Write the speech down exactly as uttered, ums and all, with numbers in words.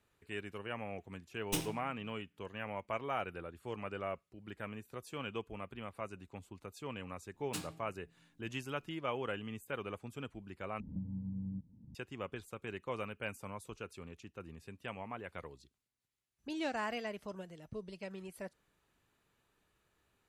che ritroviamo, come dicevo, domani. Noi torniamo a parlare della riforma della pubblica amministrazione dopo una prima fase di consultazione e una seconda fase legislativa. Ora il Ministero della Funzione Pubblica lancia un'iniziativa per sapere cosa ne pensano associazioni e cittadini. Sentiamo Amalia Carosi. Migliorare la riforma della pubblica amministrazione.